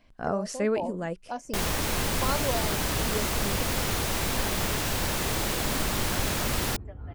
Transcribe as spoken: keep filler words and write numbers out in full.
Oh, say what you like. Assim, quando é